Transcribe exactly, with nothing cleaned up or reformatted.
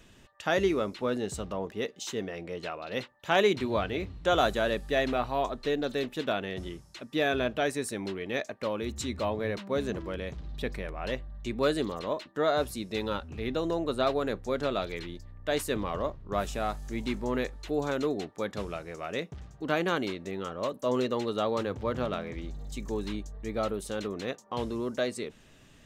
ထိုင်းလီဝန်ပွဲစဉ်ဆက်တောင်းဖြစ်ရှင်မြိုင်ခဲ့ကြပါတယ်။ထိုင်းလီဒူကနေတက်လာကြတဲ့ပြိုင်မဟောင်းအသင်းနှစ်သင်းဖြစ်တာနဲ့အညီအပြန်အလှန်တိုက်စစ်ဆင်မှုတွေနဲ့အတော်လေးကြည့်ကောင်းခဲ့တဲ့ပွဲစဉ်တစ်ပွဲလည်းဖြစ်ခဲ့ပါတယ်။ဒီပွဲစဉ်မှာတော့ Tra เอฟ ซี အသင်းက ၄ ၃ ၃ ကစားကွက်နဲ့ပွဲထွက်လာခဲ့ပြီးတိုက်စစ်မှာတော့ရုရှားရီတီပွန်နဲ့ကိုဟန်တို့ကိုပွဲထုတ်လာခဲ့ပါတယ်။ဥထိုင်းနာနေအသင်းကတော့ ၃ ၄ ၃ ကစားကွက်နဲ့ပွဲထွက်လာခဲ့ပြီးချီကိုစီရီကာဒိုဆန်တိုနဲ့အောင်သူတို့တိုက်စစ်